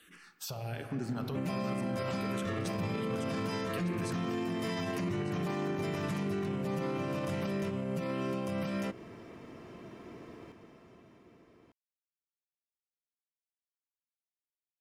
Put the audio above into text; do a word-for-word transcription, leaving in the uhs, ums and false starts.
θα έχουν τη δυνατότητα να δουν αρκετές φορές τις ταινίες μας και αρκετές